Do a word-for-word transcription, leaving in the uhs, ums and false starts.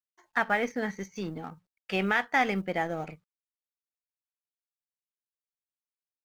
aparece un asesino que mata al emperador.